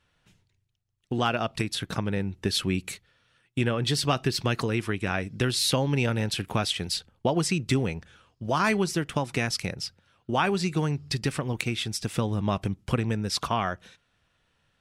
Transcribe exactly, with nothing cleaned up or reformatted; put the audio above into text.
A lot of updates are coming in this week. You know, and just about this Michael Avery guy, there's so many unanswered questions. What was he doing? Why was there twelve gas cans? Why was he going to different locations to fill them up and put him in this car?